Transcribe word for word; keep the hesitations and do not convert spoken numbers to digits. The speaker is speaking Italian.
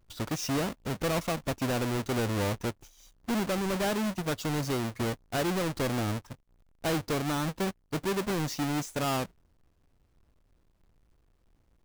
giusto che sia, e però fa pattinare molto le ruote. Quindi quando magari, ti faccio un esempio, arriva un tornante, hai il tornante e poi dopo in sinistra